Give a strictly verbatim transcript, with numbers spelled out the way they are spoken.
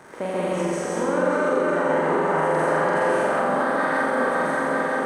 Things